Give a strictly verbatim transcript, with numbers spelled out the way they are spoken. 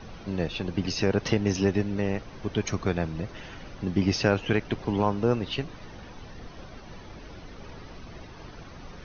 Ne, şimdi bilgisayarı temizledin mi? Bu da çok önemli. Şimdi bilgisayar sürekli kullandığın için